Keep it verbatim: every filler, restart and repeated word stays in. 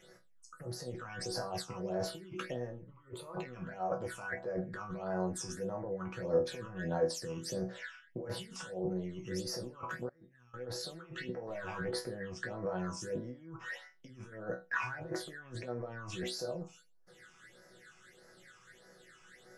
from Saint Francis Hospital last week, and we were talking about the fact that gun violence is the number one killer of children in the United States. And what he told me is, he said, look, right now there are so many people that have experienced gun violence that you either have experienced gun violence yourself,